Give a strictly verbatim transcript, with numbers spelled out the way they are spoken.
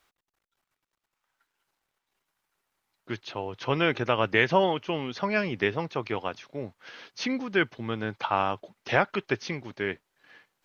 그쵸. 저는 게다가 내성, 좀 성향이 내성적이어가지고, 친구들 보면은 다 고- 대학교 때 친구들,